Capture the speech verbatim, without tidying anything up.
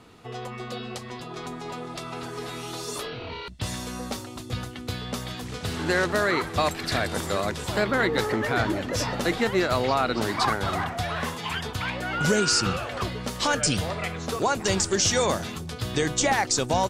They're a very up type of dog. They're very good companions. They give you a lot in return. Racing, hunting. One thing's for sure. They're jacks of all